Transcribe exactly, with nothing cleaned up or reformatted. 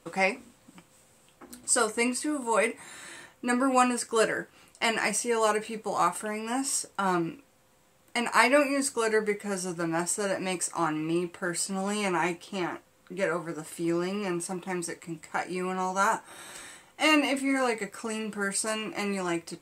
okay? So things to avoid. Number one is glitter. And I see a lot of people offering this. Um, and I don't use glitter because of the mess that it makes on me personally. And I can't get over the feeling. And sometimes it can cut you and all that. And if you're like a clean person and you like to